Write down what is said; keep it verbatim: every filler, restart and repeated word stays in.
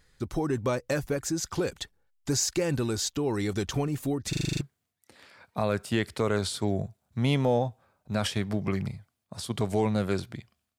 Supported by F X's Clipped, the scandalous story of the twenty fourteen. Ale tie, ktoré sú mimo našej bubliny. A sú to voľné väzby.